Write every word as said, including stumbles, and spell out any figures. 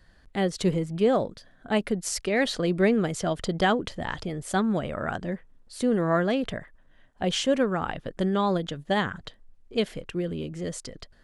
As to his guilt, I could scarcely bring myself to doubt that, in some way or other, sooner or later, I should arrive at the knowledge of that, if it really existed.